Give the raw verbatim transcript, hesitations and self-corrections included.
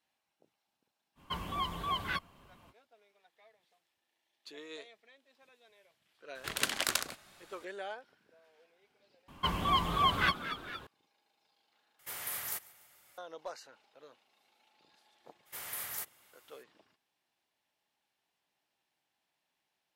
también con las cabras. Sí. Ahí enfrente esa es la llanera. Espera, ¿eh? ¿Esto qué es la? Ah, no pasa, perdón. Ya estoy.